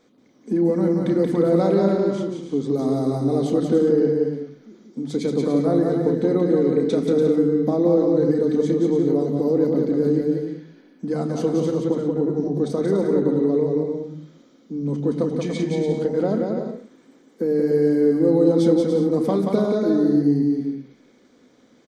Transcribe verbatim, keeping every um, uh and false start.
Y bueno, en un tiro fuera del área, pues, pues la, la mala suerte de, no sé si ha tocado nadie, el portero, que el rechace del palo, en vez de ir a otro sitio, pues le va al jugador y a partir de ahí ya a nosotros se nos pone como cuesta arriba, porque con el balón nos cuesta muchísimo generar. Eh, luego ya el segundo es una falta y